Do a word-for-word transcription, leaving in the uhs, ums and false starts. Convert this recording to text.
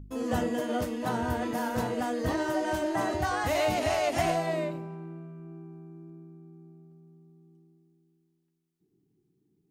La la la la la la la la la. Hey hey hey.